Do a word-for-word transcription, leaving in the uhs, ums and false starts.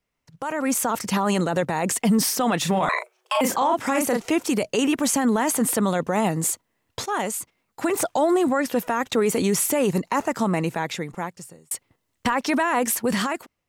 buttery soft Italian leather bags, and so much more. Is all priced at fifty to eighty percent less than similar brands. Plus, Quince only works with factories that use safe and ethical manufacturing practices. Pack your bags with high